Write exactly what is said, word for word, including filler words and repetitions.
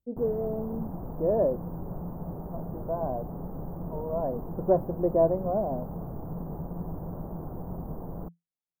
You doing? Good. Not too bad. All right. Progressively getting worse.